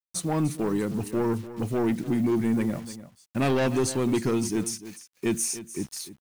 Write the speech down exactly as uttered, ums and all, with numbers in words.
one for you before before we, we move to anything else. And I love this one because it's it's it's